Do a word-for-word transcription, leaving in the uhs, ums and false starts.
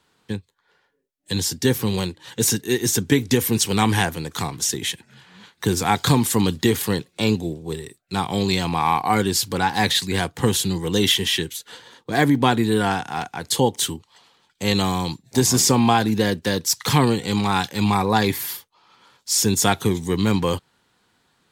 And it's a different one. It's a, it's a big difference when I'm having the conversation, because I come from a different angle with it. Not only am I an artist, but I actually have personal relationships with everybody that I, I, I talk to. And um, this is somebody that that's current in my in my life since I could remember.